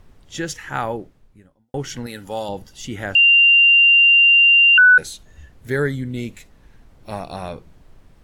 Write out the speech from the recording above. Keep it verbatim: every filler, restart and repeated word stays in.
just how, you know, emotionally involved she has. This very unique uh, uh,